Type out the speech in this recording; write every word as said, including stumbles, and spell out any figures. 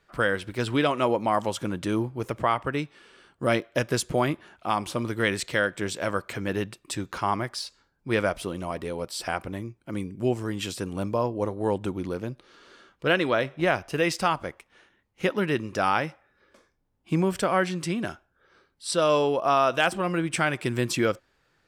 prayers, because we don't know what Marvel's going to do with the property, right? At this point, um, some of the greatest characters ever committed to comics, we have absolutely no idea what's happening. I mean, Wolverine's just in limbo. What a world do we live in? But anyway, yeah, today's topic. Hitler didn't die. He moved to Argentina. So uh, that's what I'm going to be trying to convince you of.